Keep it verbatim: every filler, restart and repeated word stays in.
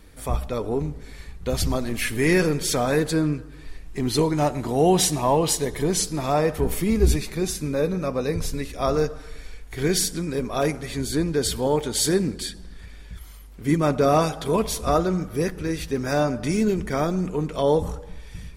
Einfach darum, dass man in schweren Zeiten im sogenannten großen Haus der Christenheit, wo viele sich Christen nennen, aber längst nicht alle Christen im eigentlichen Sinn des Wortes sind, wie man da trotz allem wirklich dem Herrn dienen kann und auch